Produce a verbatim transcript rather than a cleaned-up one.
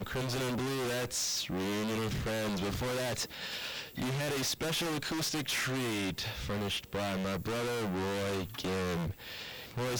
Crimson and Blue, that's Reunion of Friends. Before that, you had a special acoustic treat furnished by my brother Roy Gim. Roy's